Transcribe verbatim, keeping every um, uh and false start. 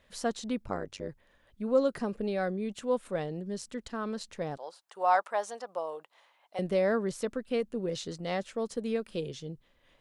such departure, you will accompany our mutual friend, Mister Thomas Traddles, to our present abode, and there reciprocate the wishes natural to the occasion,